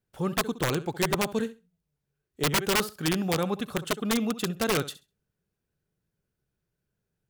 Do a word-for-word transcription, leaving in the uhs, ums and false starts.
ଫୋନ୍‌ଟାକୁ ତଳେ ପକେଇଦେବା ପରେ ଏବେ ତା'ର ସ୍କ୍ରିନ୍ ମରାମତି ଖର୍ଚ୍ଚକୁ ନେଇ ମୁଁ ଚିନ୍ତାରେ ଅଛି।